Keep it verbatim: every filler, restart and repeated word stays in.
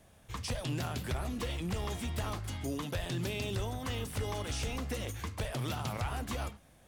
C'è una grande novità, un bel melone fluorescente per la radio